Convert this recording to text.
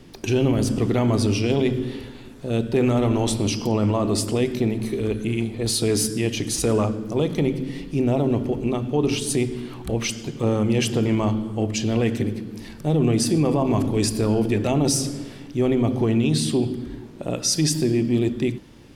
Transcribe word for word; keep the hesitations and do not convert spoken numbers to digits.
ženama iz programa Zaželi, te naravno osnovne škole Mladost Lekenik i S O S dječjeg sela Lekenik i naravno na podršci opšt, mještanima općine Lekenik. Naravno i svima vama koji ste ovdje danas i onima koji nisu, svi ste vi bili ti